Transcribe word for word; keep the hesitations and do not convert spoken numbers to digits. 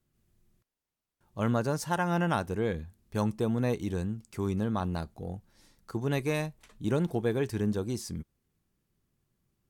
얼마 전 사랑하는 아들을 병 때문에 잃은 교인을 만났고 그분에게 이런 고백을 들은 적이 있습니다.